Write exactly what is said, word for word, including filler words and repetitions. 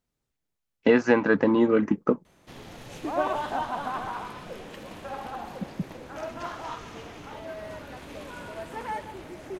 Es entretenido el TikTok.